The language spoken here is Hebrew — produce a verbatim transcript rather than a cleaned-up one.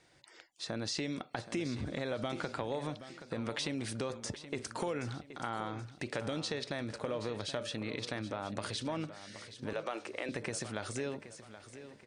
שאנשים עטים אל הבנק הקרוב והם מבקשים לפדות את כל הפיקדון שיש להם, את כל העובר ושב שיש להם בחשבון, ולבנק אין את הכסף להחזיר.